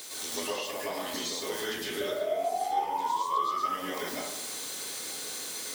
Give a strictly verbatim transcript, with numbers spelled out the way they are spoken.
zwłaszcza w planach miejscowych, gdzie wiele terenów rolnych zostało zamienionych na